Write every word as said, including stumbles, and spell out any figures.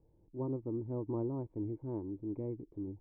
One of them held my life in his hands and gave it to me.